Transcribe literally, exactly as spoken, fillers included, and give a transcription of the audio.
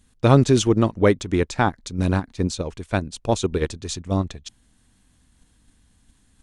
The hunters would not wait to be attacked and then act in self-defense, possibly at a disadvantage.